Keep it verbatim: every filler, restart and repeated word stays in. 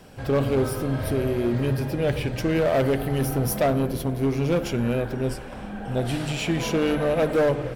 Trochę z tym, między tym jak się czuję, a w jakim jestem stanie, to są dwie różne rzeczy, nie? Natomiast na dzień dzisiejszy, no Edo